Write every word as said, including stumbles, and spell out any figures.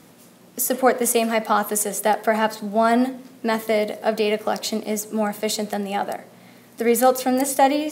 support the same hypothesis that perhaps one method of data collection is more efficient than the other. The results from this study